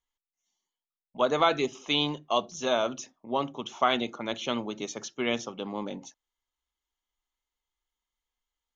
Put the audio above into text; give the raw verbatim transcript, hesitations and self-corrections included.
Whatever the thing observed, one could find a connection with his experience of the moment.